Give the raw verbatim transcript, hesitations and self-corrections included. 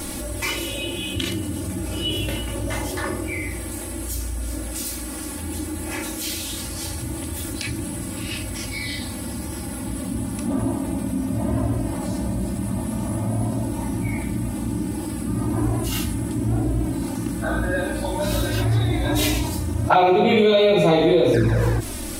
আর তুমি বিবাহের সাইডে আছে